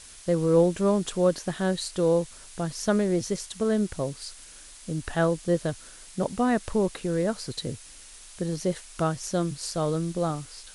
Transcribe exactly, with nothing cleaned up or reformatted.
They were all drawn towards the house door by some irresistible impulse, impelled thither not by a poor curiosity, but as if by some solemn blast.